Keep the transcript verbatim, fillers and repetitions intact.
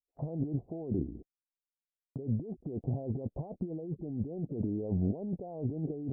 one hundred forty. The district has a population density of one thousand eight hundred.